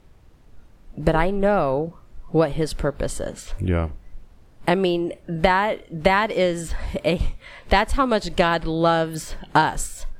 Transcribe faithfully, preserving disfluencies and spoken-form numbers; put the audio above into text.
but I know what his purpose is. Yeah. I mean, that that is a that's how much God loves us.